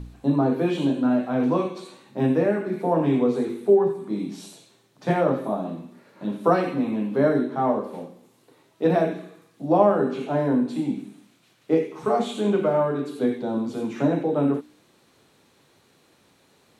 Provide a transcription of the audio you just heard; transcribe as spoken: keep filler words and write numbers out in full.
In my vision at night I looked, and there before me was a fourth beast, terrifying and frightening and very powerful. It had large iron teeth. It crushed and devoured its victims and trampled under